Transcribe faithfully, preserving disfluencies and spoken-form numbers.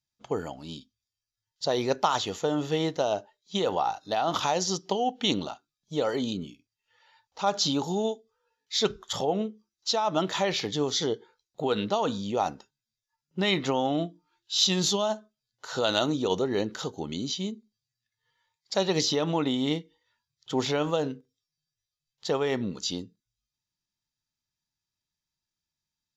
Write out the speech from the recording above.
不容易。在一个大雪纷飞的夜晚，两个孩子都病了，一儿一女。他几乎是从家门开始就是滚到医院的，那种心酸可能有的人刻骨铭心。在这个节目里，主持人问这位母亲，